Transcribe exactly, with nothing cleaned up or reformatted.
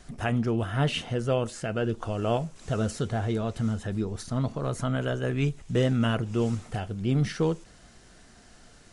پنجاه و هشت هزار سبد کالا توسط هیئات مذهبی استان خراسان رضوی به مردم تقدیم شد.